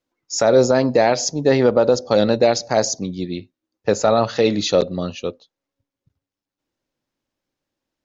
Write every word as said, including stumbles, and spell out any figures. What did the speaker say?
سر زنگ درس می دهی و بعد از پایان درس پس می گیری. پسرم خیلی شادمان شد.